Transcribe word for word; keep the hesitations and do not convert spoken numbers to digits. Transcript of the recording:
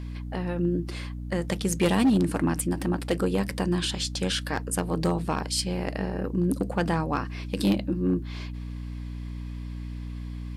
um, takie zbieranie informacji na temat tego, jak ta nasza ścieżka zawodowa się um, układała, jakie um,